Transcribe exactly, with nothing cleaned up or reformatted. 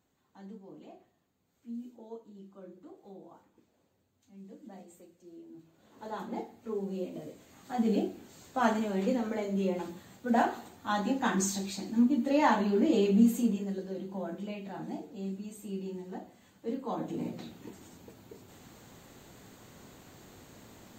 അതുപോലെ P O equal to O R രണ്ടും bisect ചെയ്യുന്നു. അതാണ് പ്രൂവ് ചെയ്യേണ്ടത്. അതിന് അപ്പൊ അതിനുവേണ്ടി നമ്മൾ എന്ത് ചെയ്യണം? ഇവിടെ ആദ്യം കൺസ്ട്രക്ഷൻ നമുക്ക് ഇത്രയും അറിയുള്ളൂ. എ ബി സി ഡി എന്നുള്ളത് ഒരു കോർഡിനേറ്റർ ആണ്. എ ബി സി ഡി എന്നുള്ള ഒരു കോർഡിനേറ്റർ.